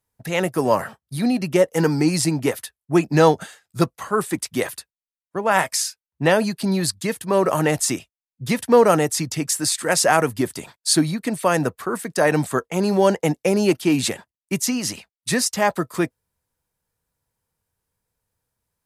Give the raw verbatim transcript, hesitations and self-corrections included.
Panic alarm. You need to get an amazing gift. Wait, no, the perfect gift. Relax. Now you can use gift mode on Etsy. Gift mode on Etsy takes the stress out of gifting, so you can find the perfect item for anyone and any occasion. It's easy. Just tap or click